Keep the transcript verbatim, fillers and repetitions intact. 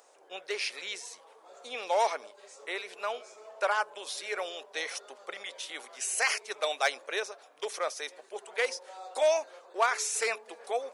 um deslize enorme. Eles não traduziram um texto primitivo de certidão da empresa, do francês para o português, com o acento, com o